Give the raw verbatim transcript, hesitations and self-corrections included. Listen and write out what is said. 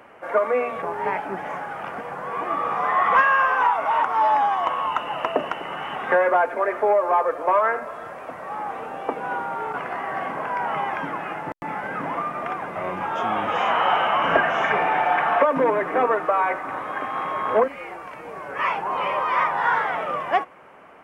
Coming. Carry by twenty-four, Robert Lawrence. Fumble recovered by